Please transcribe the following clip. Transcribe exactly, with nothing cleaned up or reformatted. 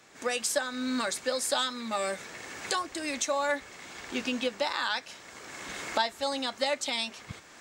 break something or spill something or don't do your chore, you can give back by filling up their tank.